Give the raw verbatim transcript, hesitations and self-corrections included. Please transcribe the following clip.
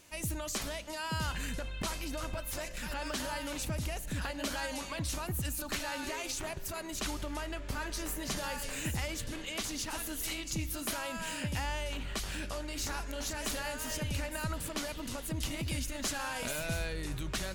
Scheiße noch strecken, ah, da pack ich noch ein paar Zweckreime rein und ich vergesse einen Reim und mein Schwanz ist so klein. Ja, ich rap zwar nicht gut und meine Punch ist nicht nice. Ey, ich bin itchy, ich hasse es itchy zu sein. Ey, und ich hab nur scheiß Lines. Ich hab keine Ahnung von Rap und trotzdem kick ich den Scheiß. Ey, du kennst